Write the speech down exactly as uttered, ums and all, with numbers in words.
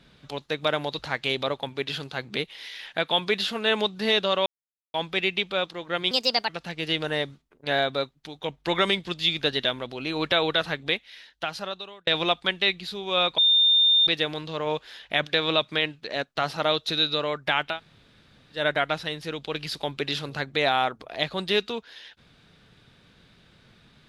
প্রত্যেকবারের মতো থাকে, এবারও কম্পিটিশন থাকবে। কম্পিটিশনের মধ্যে ধরো কম্পিটিটিভ প্রোগ্রামিং এর যে ব্যাপারটা থাকে, যে মানে প্রোগ্রামিং প্রতিযোগিতা যেটা আমরা বলি, ওটা ওটা থাকবে। তাছাড়া ধরো ডেভেলপমেন্টের কিছু যেমন ধরো অ্যাপ ডেভেলপমেন্ট, তাছাড়া হচ্ছে যে ধরো ডাটা, যারা ডাটা সায়েন্সের উপরে কিছু কম্পিটিশন থাকবে। আর এখন যেহেতু